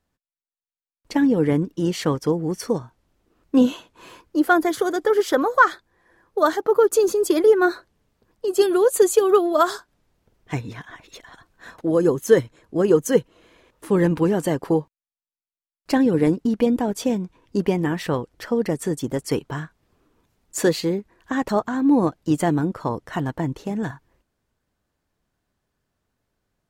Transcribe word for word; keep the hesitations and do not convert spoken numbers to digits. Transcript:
张友仁已手足无措。你你方才说的都是什么话？我还不够尽心竭力吗？已经如此羞辱我。哎呀哎呀，我有罪，我有罪，夫人不要再哭。张友仁一边道歉，一边拿手抽着自己的嘴巴。此时阿桃阿莫已在门口看了半天了。